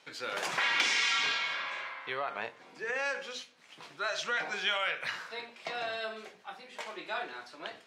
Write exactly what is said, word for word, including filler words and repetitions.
It's alright. You right, mate? Yeah, just let's wreck the joint. I think um, I think we should probably go now, Tommy.